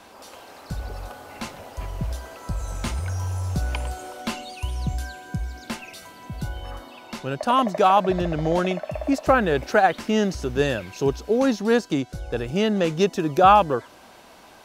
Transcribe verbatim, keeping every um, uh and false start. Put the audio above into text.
When a tom's gobbling in the morning, he's trying to attract hens to them, so it's always risky that a hen may get to the gobbler